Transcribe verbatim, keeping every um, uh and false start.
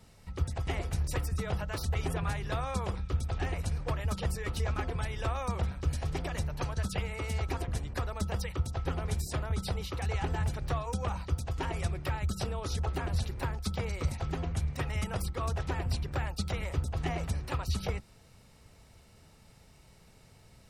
背筋を正していざ参ろう。俺の血液はマグマ色。惹かれた友達、家族に子供たち、どの道その道に光あらんことを。アイアム外基地の死ボタン式探知機、てめえの都合でパンチキパンチキ、魂ヒッ